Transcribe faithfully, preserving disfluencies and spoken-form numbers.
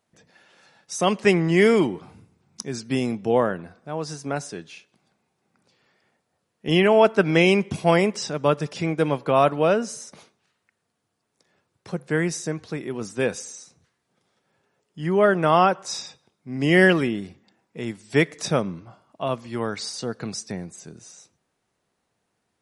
Something new is being born. That was his message. And you know what the main point about the kingdom of God was? Put very simply, it was this. You are not merely a victim of your circumstances.